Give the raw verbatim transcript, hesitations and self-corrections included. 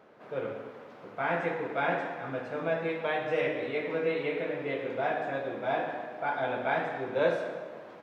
करो तो पांच एक पांच आम छ में पांच जाए एक वधे एक ने बे बार छ दू बार पांच दू दस